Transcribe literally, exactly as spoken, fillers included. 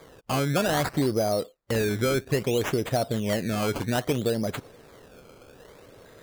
I'm going to ask you about a very critical issue that's happening right now. This is not getting very much